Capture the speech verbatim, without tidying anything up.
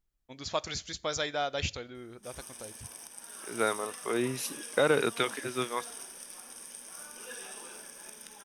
um dos fatores principais aí da, da história do, do Attack on Titan. Pois é, mano, foi... Cara, eu tenho que resolver uma...